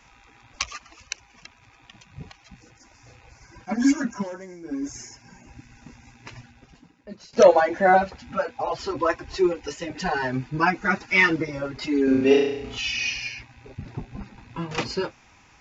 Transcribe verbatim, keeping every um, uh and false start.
I'm just recording this. It's still Minecraft, but also Black Ops two at the same time. Minecraft and B O two, bitch. Oh, what's up?